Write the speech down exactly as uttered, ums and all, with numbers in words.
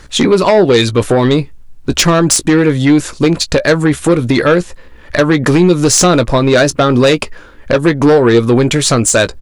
She was always before me, the charmed spirit of youth linked to every foot of the earth, every gleam of the sun upon the icebound lake, every glory of the winter sunset.